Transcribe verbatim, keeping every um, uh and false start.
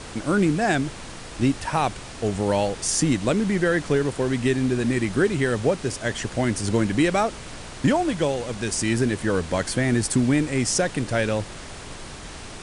and earning them the top overall seed. Let me be very clear before we get into the nitty-gritty here of what this extra points is going to be about. The only goal of this season, if you're a Bucs fan, is to win a second title